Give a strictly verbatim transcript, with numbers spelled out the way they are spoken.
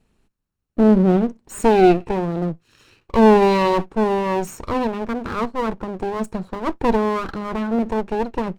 Ujú, sí, qué bueno. Eh, pues, oye, me ha encantado jugar contigo a este juego, pero ahora me tengo que ir, que aquí